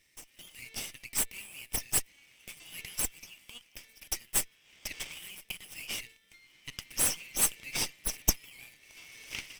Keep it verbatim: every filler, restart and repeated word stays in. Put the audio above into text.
Knowledge and experiences provide us with unique competence to drive innovation and to pursue solutions for tomorrow.